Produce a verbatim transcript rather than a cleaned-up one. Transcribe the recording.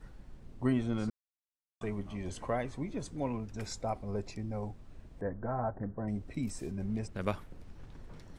Greetings in the name of Jesus Christ. We just want to just stop and let you know that God can bring peace in the midst. Là-bas.